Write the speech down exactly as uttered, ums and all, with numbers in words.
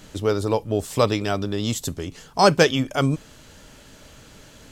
where there's a lot more flooding now than there used to be. I bet you... Um